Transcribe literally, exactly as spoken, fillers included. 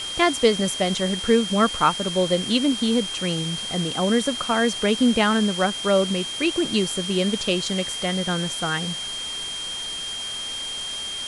Dad's business venture had proved more profitable than even he had dreamed, and the owners of cars breaking down in the rough road made frequent use of the invitation extended on the sign.